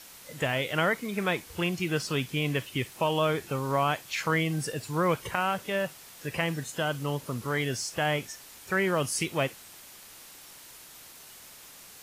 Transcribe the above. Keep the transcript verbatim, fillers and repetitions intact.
day, and I reckon you can make plenty this weekend if you follow the right trends. It's Ruakaka, the Cambridge Stud Northland Breeders Stakes, three-year-old set weight